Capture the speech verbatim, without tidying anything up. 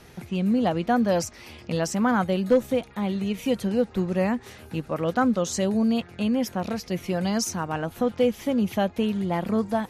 cien mil habitantes en la semana del doce al dieciocho de octubre y por lo tanto se une en estas restricciones a Balazote, Cenizate, La Roda